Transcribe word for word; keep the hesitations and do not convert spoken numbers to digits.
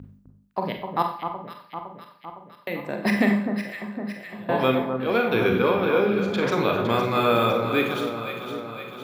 Okay. Inte. Ja, men jag vet inte riktigt. Jag, jag är lite tveksam där. Men uh, det är kanske...